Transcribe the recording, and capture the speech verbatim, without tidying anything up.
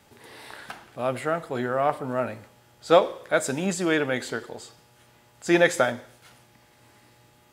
Bob's your uncle, you're off and running. So that's an easy way to make circles. See you next time.